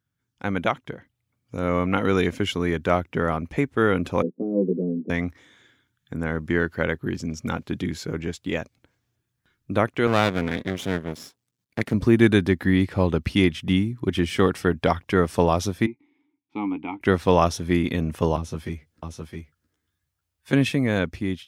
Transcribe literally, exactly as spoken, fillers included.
I'm a doctor, though I'm not really officially a doctor on paper until I file the darn thing, and there are bureaucratic reasons not to do so just yet. Doctor Lavin at your service. I completed a degree called a P H D, which is short for Doctor of Philosophy, so I'm a Doctor of Philosophy in Philosophy. Philosophy. Finishing a P H D